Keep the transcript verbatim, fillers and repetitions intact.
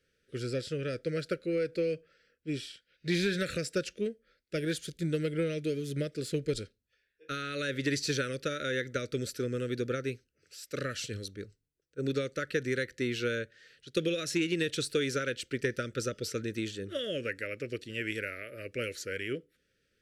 Akože začnou hrát. To máš takové to, víš, když jdeš na chlastačku, tak jdeš předtím do McDonaldu a zmatl soupeře. Ale videli ste Žanota, jak dal tomu Stillmanovi do brady? Strašne ho zbil. Ten mu dal také direkty, že, že to bolo asi jediné, čo stojí za reč pri tej Tampe za posledný týždeň. No tak ale toto ti nevyhrá playoff sériu.